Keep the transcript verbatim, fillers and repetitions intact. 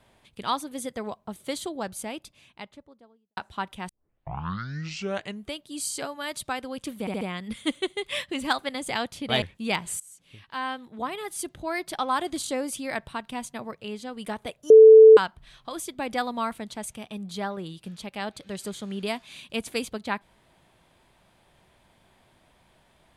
You can also visit their official website at w w w dot podcast. And thank you so much, by the way, to Van, who's helping us out today. Right. Yes. Um, why not support a lot of the shows here at Podcast Network Asia? We got the E Up, hosted by Delamar, Francesca, and Jelly. You can check out their social media. It's Facebook Jack.